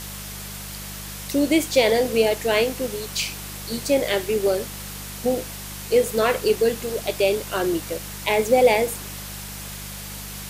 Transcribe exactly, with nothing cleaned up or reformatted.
Through this channel, we are trying to reach each and everyone who is not able to attend our meetup, as well as